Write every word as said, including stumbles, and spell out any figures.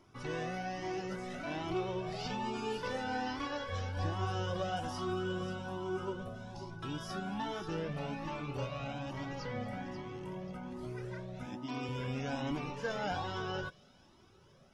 あの日から変わらずいつまでも変わらずいられた